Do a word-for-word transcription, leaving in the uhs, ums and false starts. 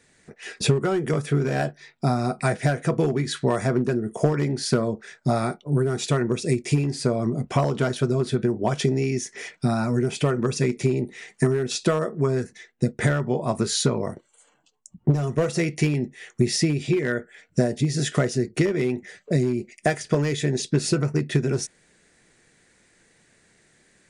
So we're going to go through that. Uh, I've had a couple of weeks where I haven't done the recording, so uh, we're going to start in verse eighteen. So I apologize for those who have been watching these. Uh, we're going to start in verse eighteen, and we're going to start with the parable of the sower. Now, in verse eighteen, we see here that Jesus Christ is giving an explanation specifically to the